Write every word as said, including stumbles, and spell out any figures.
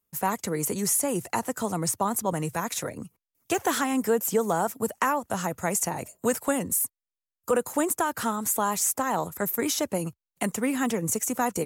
Factories that use safe, ethical, and responsible manufacturing. Get the high-end goods you'll love without the high price tag with Quince. Go to quince.com slash style for free shipping and three sixty-five day